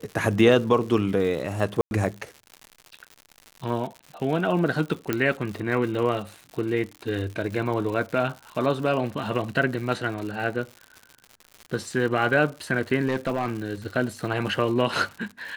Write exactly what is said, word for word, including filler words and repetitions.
التحديات برضو اللي هتواجهك. اه هو انا اول ما دخلت الكليه كنت ناوي اللي هو في كليه آه، ترجمه ولغات بقى، خلاص بقى بقى- هبقى مترجم مثلا ولا حاجه. بس بعدها بسنتين لقيت طبعا الذكاء الاصطناعي ما شاء الله